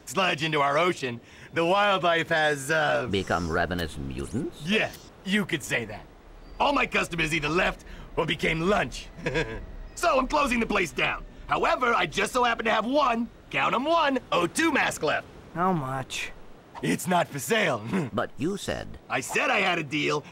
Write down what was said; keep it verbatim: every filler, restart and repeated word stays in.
sludge into our ocean, the wildlife has, uh... become ravenous mutants? Yeah, you could say that. All my customers either left or became lunch. So I'm closing the place down. However, I just so happen to have one, count 'em one, O two mask left. How much? It's not for sale. But you said... I said I had a deal